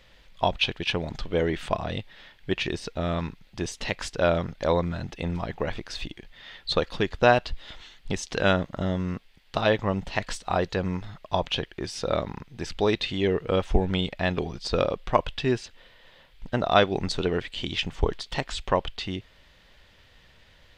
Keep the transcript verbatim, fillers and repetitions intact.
object which I want to verify, which is um, this text um, element in my graphics view. So I click that. It's the uh, um, diagram text item object is um, displayed here uh, for me, and all its uh, properties, and I will insert a verification for its text property.